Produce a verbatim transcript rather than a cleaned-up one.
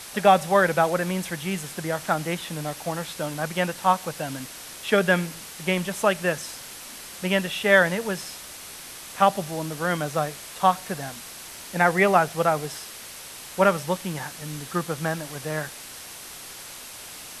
to God's word about what it means for Jesus to be our foundation and our cornerstone. And I began to talk with them and showed them a game just like this. Began to share, and it was palpable in the room as I talked to them. And I realized what I was, what I was looking at in the group of men that were there.